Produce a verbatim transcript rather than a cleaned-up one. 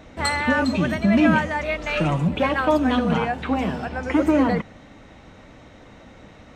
आपको पता नहीं मेरी आवाज आ रही है नहीं, अनाउंसमेंट हो रही है और मैं बिल्कुल